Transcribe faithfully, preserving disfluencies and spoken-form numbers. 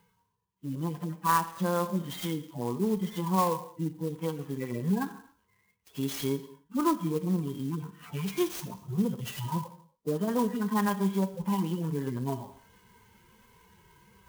你有没有搭车或者是走路的时候遇过这样子的人呢？其实露露姐姐跟你一样，还是小朋友的时候，我在路上看到这些不太一样的人哦。